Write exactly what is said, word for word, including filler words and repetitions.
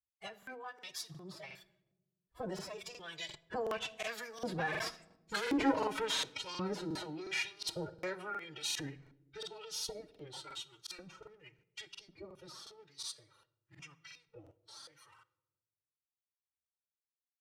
Everyone makes it home safe. For the safety-minded, who watch everyone's backs, Grainger offers supplies and solutions for every industry, as well as safety assessments and training to keep your facilities safe and your people safer.